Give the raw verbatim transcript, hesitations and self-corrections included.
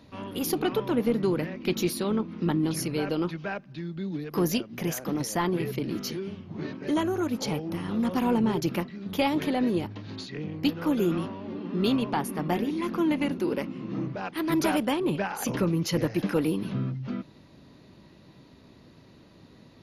E soprattutto le verdure, che ci sono ma non si vedono. Così crescono sani e felici. La loro ricetta ha una parola magica, che è anche la mia. Piccolini, mini pasta Barilla con le verdure. A mangiare bene si comincia da piccolini.